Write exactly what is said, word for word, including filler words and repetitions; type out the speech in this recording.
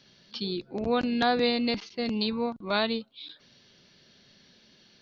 t Uwo na bene se ni bo bari